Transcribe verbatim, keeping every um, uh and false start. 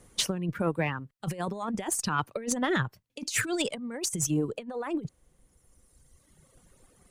learning program, available on desktop or as an app. It truly immerses you in the language.